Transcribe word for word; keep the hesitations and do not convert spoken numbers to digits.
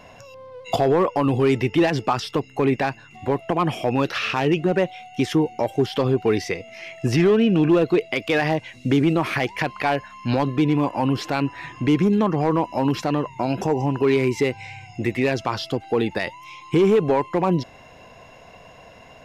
খবৰ অনুসৰি ধৃতিৰাজ বাস্তৱ কলিতা বৰ্তমান সময়ত শাৰীৰিকভাৱে কিছু অসুস্থ হৈ পৰিছে। জিৰণি নোলোৱাকৈ একেৰাহে বিভিন্ন সাক্ষাৎকাৰ, মত বিনিময় অনুষ্ঠান, বিভিন্ন ধৰণৰ অনুষ্ঠানত অংশগ্ৰহণ কৰি আহিছে ধৃতিৰাজ বাস্তৱ কলিতাই। সেয়েহে বৰ্তমান